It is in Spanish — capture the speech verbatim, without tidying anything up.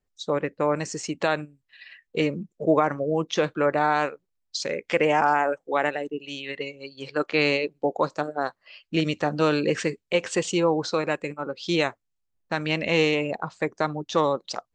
sobre todo necesitan eh, jugar mucho, explorar, no sé, crear, jugar al aire libre, y es lo que un poco está limitando el ex- excesivo uso de la tecnología. También eh, afecta mucho, o sea,